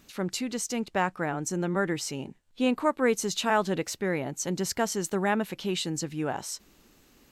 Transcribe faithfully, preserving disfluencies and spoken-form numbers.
from two distinct backgrounds in the murder scene. He incorporates his childhood experience and discusses the ramifications of U S